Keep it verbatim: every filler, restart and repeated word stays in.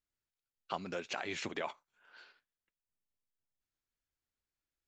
他们的炸鱼薯条。